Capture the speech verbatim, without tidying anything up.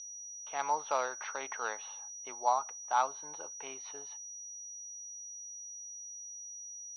Camels are traitorous. They walk thousands of paces